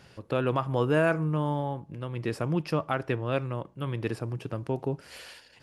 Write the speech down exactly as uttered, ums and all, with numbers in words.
O todo lo más moderno no me interesa mucho. Arte moderno no me interesa mucho tampoco.